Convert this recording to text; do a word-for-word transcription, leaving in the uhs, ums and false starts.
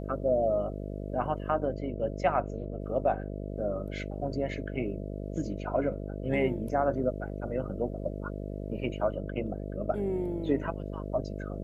它的，然后它的这个架子和隔板的空间是可以自己调整的，因为宜家的这个板上面有很多孔嘛，你可以调整，可以买隔板，嗯，所以它会放好几层。